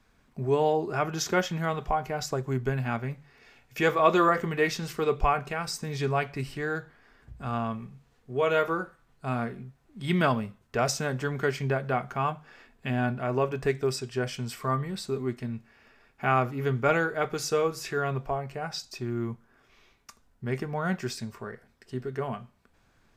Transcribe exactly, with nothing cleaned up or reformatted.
we'll have a discussion here on the podcast like we've been having. If you have other recommendations for the podcast, things you'd like to hear, um, whatever, uh, email me, Dustin at dream coaching dot com. And I'd love to take those suggestions from you so that we can have even better episodes here on the podcast to make it more interesting for you, to keep it going.